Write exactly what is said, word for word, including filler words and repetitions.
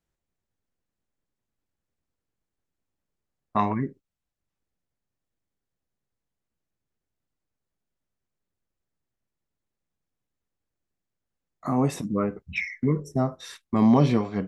Ah oui. Ah ouais, ça doit être chouette ça. Mais moi, j'aimerais